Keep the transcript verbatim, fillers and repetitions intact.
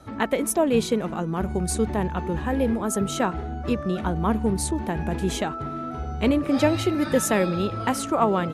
at the installation of Almarhum Sultan Abdul Halim Muazzam Shah Ibni Almarhum Sultan Badli Shah. And in conjunction with the ceremony, Astro Awani